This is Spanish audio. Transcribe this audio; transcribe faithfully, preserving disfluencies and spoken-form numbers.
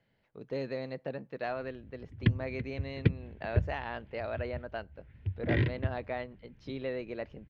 Ustedes deben estar enterados del, del estigma que tienen, o sea, antes, ahora ya no tanto, pero al menos acá en, en Chile, de que el argentino